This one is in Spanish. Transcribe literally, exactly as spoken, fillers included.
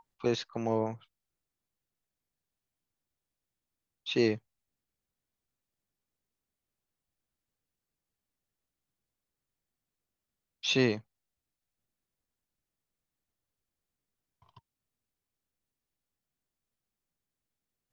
Pues como, sí, sí,